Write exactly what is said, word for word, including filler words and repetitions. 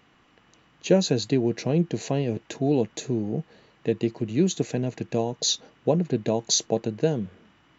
Just as they were trying to find a tool or two that they could use to fend off the dogs, one of the dogs spotted them.